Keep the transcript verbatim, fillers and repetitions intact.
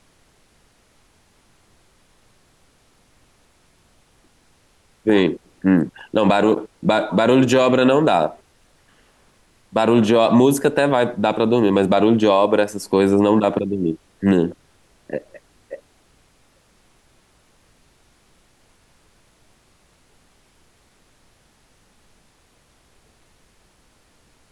Sim. Hum. Não, barulho, barulho de obra não dá. Barulho de obra, música até vai, dá pra dormir, mas barulho de obra, essas coisas não dá pra dormir. Hum.